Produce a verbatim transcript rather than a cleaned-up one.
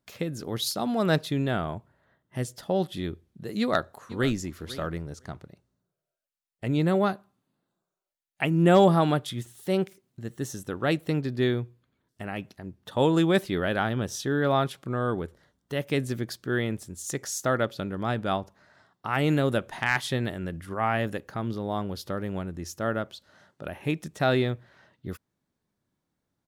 kids, or someone that you know has told you that you are crazy you are for crazy. starting this company. And you know what? I know how much you think that this is the right thing to do, and I, I'm totally with you, right? I am a serial entrepreneur with decades of experience and six startups under my belt. I know the passion and the drive that comes along with starting one of these startups, but I hate to tell you,